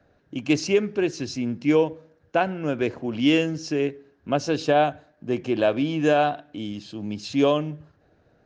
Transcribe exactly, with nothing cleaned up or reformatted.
y que siempre se sintió tan nuevejuliense, más allá de que la vida y su misión